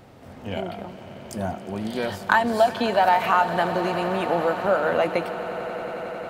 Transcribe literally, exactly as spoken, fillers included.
Yeah. Thank you. Yeah, well, you guys... I'm lucky that I have them believing me over her. Like, they